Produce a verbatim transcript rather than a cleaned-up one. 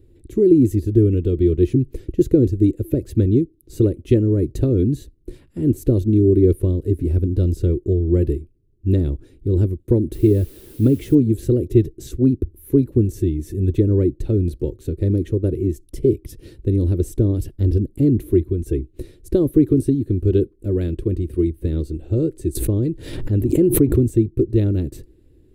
It's really easy to do in Adobe Audition. Just go into the Effects menu, select Generate Tones, and start a new audio file if you haven't done so already. Now, you'll have a prompt here. Make sure you've selected Sweep Frequencies in the Generate Tones box, okay? Make sure that it is ticked. Then you'll have a start and an end frequency. Start frequency, you can put it around twenty-three thousand hertz, it's fine. And the end frequency, put down at